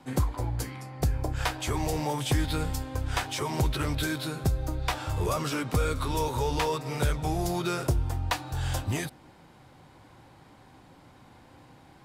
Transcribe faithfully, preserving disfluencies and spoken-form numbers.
Чому мовчите, чому тремтите? Вам же й пекло холодне буде. Ні